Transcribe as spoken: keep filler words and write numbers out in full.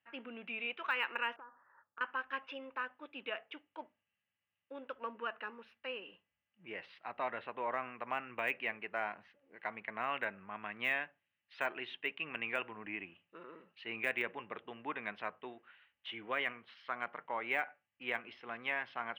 bunuh diri itu kayak merasa, apakah cintaku tidak cukup untuk membuat kamu stay? Yes, atau ada satu orang teman baik yang kita kami kenal dan mamanya sadly speaking meninggal bunuh diri. Mm. Sehingga dia pun bertumbuh dengan satu jiwa yang sangat terkoyak, yang istilahnya sangat